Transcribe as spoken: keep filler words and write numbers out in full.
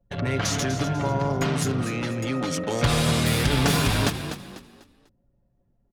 next to the mausoleum he was born in.